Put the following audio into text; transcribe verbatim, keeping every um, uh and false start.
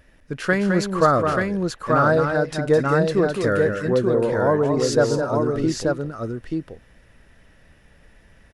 The train, the train was crowded, was train was crowded, and I had to get into a carriage where there were already seven other people.